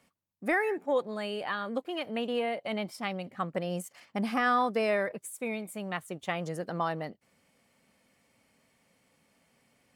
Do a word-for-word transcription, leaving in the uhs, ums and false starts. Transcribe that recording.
Very importantly, um, looking at media and entertainment companies and how they're experiencing massive changes at the moment.